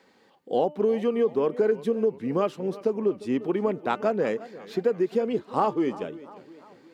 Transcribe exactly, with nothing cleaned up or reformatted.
অপ্রয়োজনীয় দরকারের জন্য বীমা সংস্থাগুলো যে পরিমাণ টাকা নেয় সেটা দেখে আমি হা হয়ে যাই।